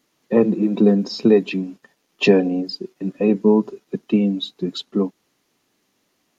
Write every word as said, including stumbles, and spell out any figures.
And inland sledging journeys enabled the teams to explore.